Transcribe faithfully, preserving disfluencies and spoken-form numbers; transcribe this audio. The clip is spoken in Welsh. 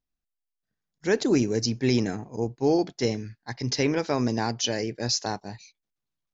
Rydw i wedi blino o bob dim ac yn teimlo fel mynd adre i fy ystafell.